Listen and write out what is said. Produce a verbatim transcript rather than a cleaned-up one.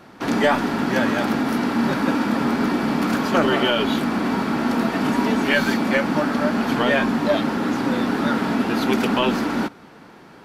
Yeah, yeah, yeah. That's where he goes. You have the camcorder, right? That's right. Yeah, yeah. It's with the buzz.